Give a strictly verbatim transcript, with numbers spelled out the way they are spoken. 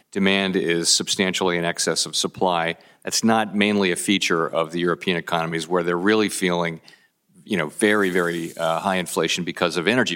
demand is substantially in excess of supply. That's not mainly a feature of the European economies, where they're really feeling, you know, very, very uh, high inflation because of energy